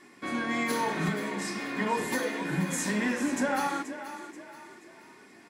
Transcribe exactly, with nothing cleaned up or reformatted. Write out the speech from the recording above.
Your fragrance isn't done.